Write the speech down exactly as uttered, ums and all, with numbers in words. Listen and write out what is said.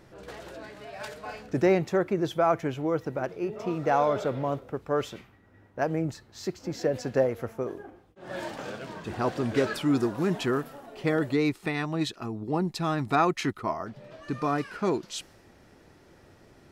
Today in Turkey, this voucher is worth about eighteen dollars a month per person. That means sixty cents a day for food. To help them get through the winter, CARE gave families a one-time voucher card to buy coats,